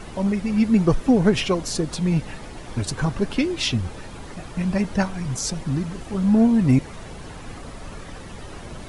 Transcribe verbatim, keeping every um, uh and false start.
Only the evening before, Schultz said to me, "There's a complication," and I died suddenly before morning.